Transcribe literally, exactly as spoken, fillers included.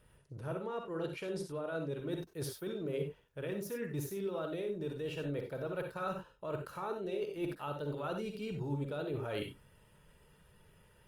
धर्मा productions द्वारा निर्मित इस फिल्म में रेंसिल डिसिल्वा ने निर्देशन में कदम रखा और खान ने एक आतंकवादी की भूमिका निभाई।